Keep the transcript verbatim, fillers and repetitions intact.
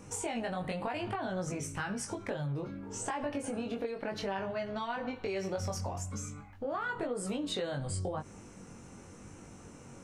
Se ainda não tem quarenta anos e está me escutando, saiba que esse vídeo veio para tirar um enorme peso das suas costas. Lá pelos vinte anos, ou